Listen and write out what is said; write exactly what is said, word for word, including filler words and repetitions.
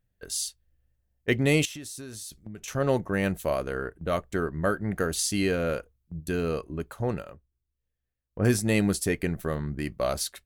Ignatius's maternal grandfather, Doctor Martin Garcia de Licona, well, his name was taken from the Basque